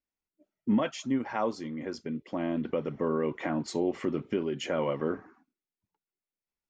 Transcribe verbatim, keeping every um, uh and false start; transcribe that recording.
Much new housing has been planned by the Borough Council for the village however.